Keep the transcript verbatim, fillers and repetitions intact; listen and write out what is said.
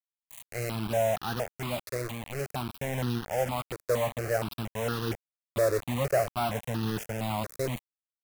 and uh, I don't see that changing anytime soon. I mean, all markets go up and down temporarily, but if you look out five or ten years from now, things